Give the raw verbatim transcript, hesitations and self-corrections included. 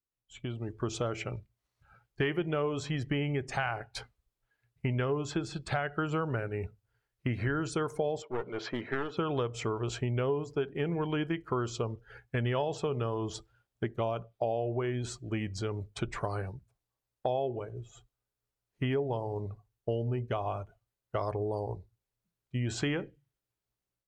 excuse me, procession. David knows he's being attacked. He knows his attackers are many. He hears their false witness. He hears their lip service. He knows that inwardly they curse him. And he also knows that God always leads him to triumph. Always. He alone, only God, God alone. Do you see it?